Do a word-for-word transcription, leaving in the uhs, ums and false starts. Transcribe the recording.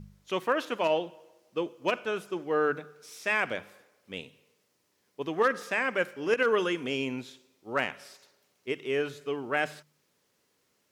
So first of all, the, what does the word Sabbath mean? Well, the word Sabbath literally means rest. It is the rest.